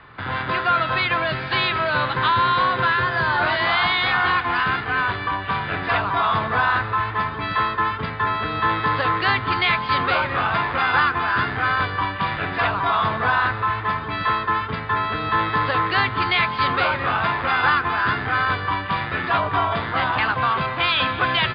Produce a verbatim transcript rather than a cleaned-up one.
You're gonna be the receiver of all my love. Hey, rock, rock, rock, the telephone rock. It's a good connection, baby. Rock, rock, rock, rock, the telephone rock. It's a good connection, baby. Rock, rock, rock, the telephone rock.